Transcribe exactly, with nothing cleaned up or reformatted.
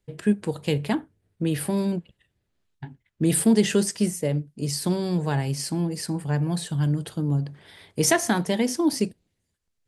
plus pour quelqu'un, mais ils font, mais ils font des choses qu'ils aiment. Ils sont, voilà, ils sont, ils sont vraiment sur un autre mode. Et ça, c'est intéressant aussi.